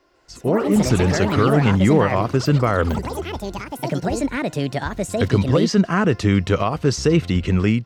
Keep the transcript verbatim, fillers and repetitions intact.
or incidents occurring in your office environment. A complacent attitude to office safety, a complacent attitude to office safety can lead